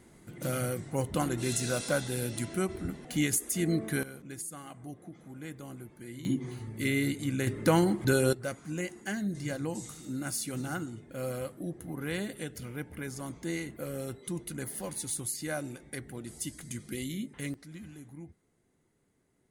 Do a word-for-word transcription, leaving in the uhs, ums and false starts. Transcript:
euh, portant le désirata de, du peuple, qui estime que le sang a beaucoup coulé dans le pays et il est temps de, d'appeler un dialogue national euh, où pourraient être représentées euh, toutes les forces sociales et politiques du pays, inclus les groupes